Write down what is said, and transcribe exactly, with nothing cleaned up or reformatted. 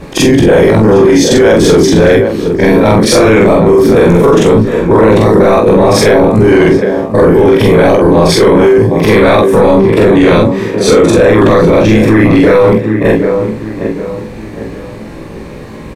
two today. I'm going to release two episodes today, and I'm excited about both of them. The first one, we're going to talk about the Moscow Mood article that came out, or Moscow Mood. It came out from Kevin DeYoung. So today we're talking about G three, DeYoung, and